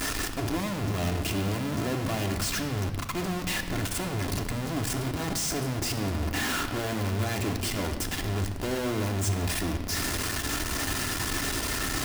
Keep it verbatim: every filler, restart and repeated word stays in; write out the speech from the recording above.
A ground man came in, led by an extremely pretty but effeminate-looking youth of about seventeen, wearing a ragged kilt and with bare legs and feet.